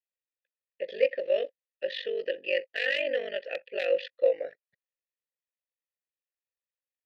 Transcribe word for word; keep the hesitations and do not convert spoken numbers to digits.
It liket wol as soe der gjin ein oan it applaus komme.